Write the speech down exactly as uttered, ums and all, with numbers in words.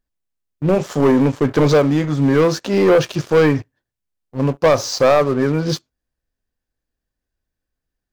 Não foi, não foi. Tem uns amigos meus que eu acho que foi ano passado mesmo, eles